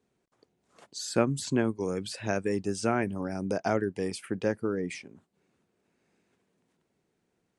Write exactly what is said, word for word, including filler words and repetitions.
Some snow globes have a design around the outer base for decoration.